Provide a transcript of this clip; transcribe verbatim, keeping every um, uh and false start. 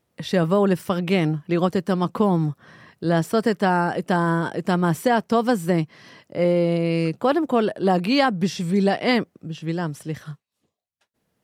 שיבואו לפרגן, לראות את המקום, לעשות את, ה, את, ה, את המעשה הטוב הזה, קודם כל להגיע בשבילהם, בשבילם, סליחה.